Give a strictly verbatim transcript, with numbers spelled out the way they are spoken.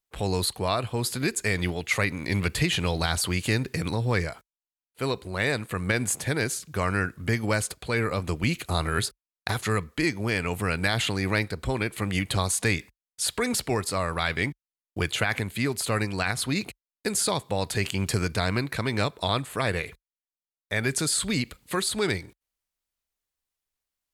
Polo Squad hosted its annual Triton Invitational last weekend in La Jolla. Philip Land from men's tennis garnered Big West Player of the Week honors after a big win over a nationally ranked opponent from Utah State. Spring sports are arriving, with track and field starting last week and softball taking to the diamond coming up on Friday. And it's a sweep for swimming.